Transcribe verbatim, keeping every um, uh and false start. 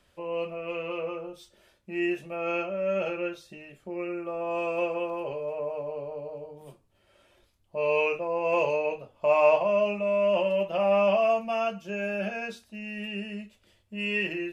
His merciful love. O Lord, our Lord, how majestic is